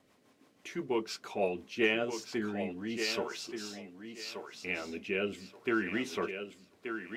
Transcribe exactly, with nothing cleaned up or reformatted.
two books called Jazz books Theory called Resources. Jazz Theory Resources. And the Jazz Theory Resources.